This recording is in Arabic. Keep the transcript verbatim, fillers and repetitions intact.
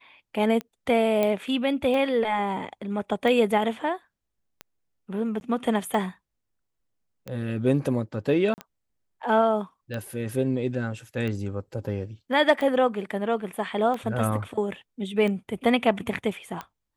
كانت آه، في بنت هي ال- المطاطية دي، عارفها؟ بتمط نفسها. آه، بنت مطاطية. اه. ده في فيلم ايه ده؟ انا ما شفتهاش دي بطاطية دي. لا، ده كان راجل، كان راجل صح، اللي هو فانتاستيك اه. فور، مش بنت. التانية كانت بتختفي، صح.